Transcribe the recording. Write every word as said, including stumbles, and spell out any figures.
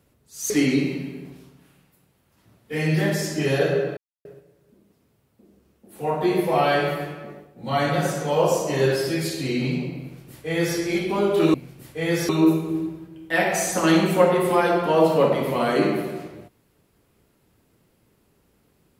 C tangent square forty-five minus cos square sixty is equal to is to x sine forty-five cos forty-five